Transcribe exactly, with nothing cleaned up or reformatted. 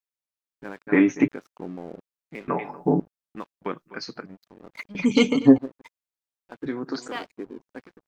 características como enojo. No, bueno, eso también son atributos. O sea, que, que